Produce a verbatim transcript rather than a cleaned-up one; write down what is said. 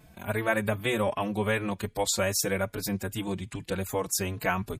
arrivare davvero a un governo che possa essere rappresentativo di tutte le forze in campo